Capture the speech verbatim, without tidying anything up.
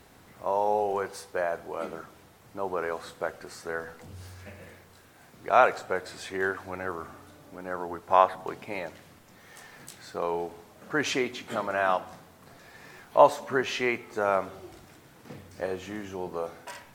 Oh, it's bad weather. Nobody will expect us there. God expects us here whenever, whenever we possibly can. So appreciate you coming out. Also appreciate, um, as usual, the